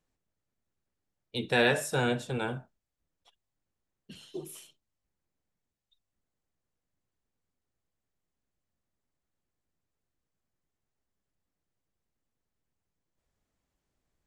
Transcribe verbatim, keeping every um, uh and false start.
Interessante, né?